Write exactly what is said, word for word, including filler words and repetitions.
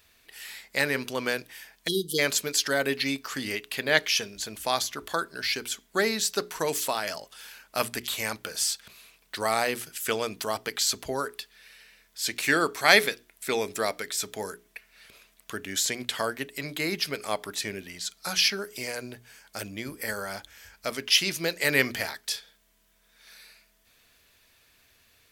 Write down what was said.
and implement an advancement strategy, create connections, and foster partnerships, raise the profile of the campus, drive philanthropic support, secure private philanthropic support, producing target engagement opportunities, usher in a new era of achievement and impact.